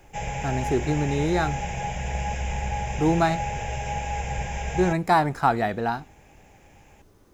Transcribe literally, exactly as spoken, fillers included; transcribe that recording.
อ่านหนังสือพิมพ์วันนี้ยังรู้ไหมเรื่องนั้นกลายเป็นข่าวใหญ่ไปแล้ว